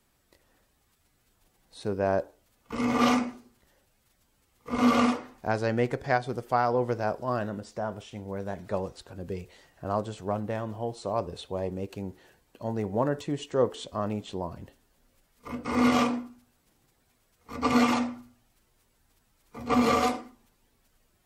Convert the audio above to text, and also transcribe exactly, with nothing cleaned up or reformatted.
so that as I make a pass with the file over that line, I'm establishing where that gullet's going to be. And I'll just run down the whole saw this way, making only one or two strokes on each line.